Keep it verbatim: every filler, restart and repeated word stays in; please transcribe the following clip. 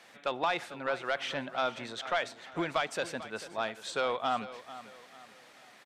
the life and the resurrection of Jesus Christ, who invites us into this life. So, um,